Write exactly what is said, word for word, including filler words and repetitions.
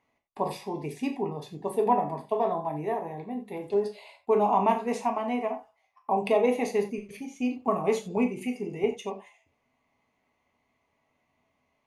por sus discípulos, entonces, bueno, por toda la humanidad realmente. Entonces, bueno, amar de esa manera, aunque a veces es difícil, bueno, es muy difícil de hecho,